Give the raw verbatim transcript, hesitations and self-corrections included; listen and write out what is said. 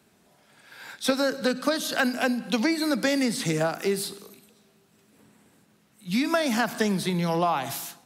So the, the question, and, and the reason the bin is here is you may have things in your life